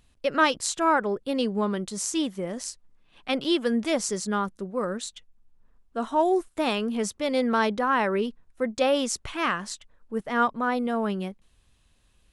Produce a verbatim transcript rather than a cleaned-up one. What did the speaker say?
It might startle any woman to see this, and even this is not the worst. The whole thing has been in my diary for days past without my knowing it.